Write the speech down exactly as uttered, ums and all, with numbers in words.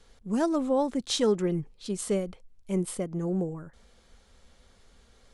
"Well, of all the children," she said, and said no more.